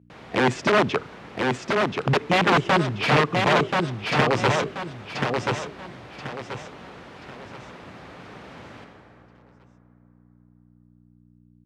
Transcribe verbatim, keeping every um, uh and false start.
And he's still a jerk. And he's still a jerk. But even his jerk, even his tells us, tells us, tells us.